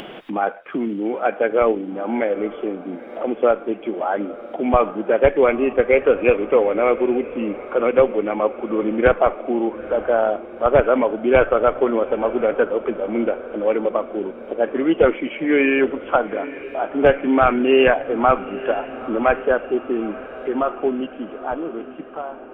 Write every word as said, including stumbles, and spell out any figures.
matunhu atakahwina mumaelections amusi thirty-one kumaguta akati wandei takaita ziya zotaurwa navakuru kuti kana vaida kugona makudo rimira pakuru, saka vakazama kubira asi vakakoniwa samakudo atadza kupedza munda kana warima pakuru. Saka tiri kuita ushushu iyoyo yokutsvaga atingati mameya emaguta nemachairperson emakomiti anozotipa